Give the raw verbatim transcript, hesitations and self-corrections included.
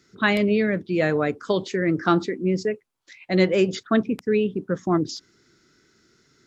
pioneer of D I Y culture and concert music. And at age twenty-three, he performed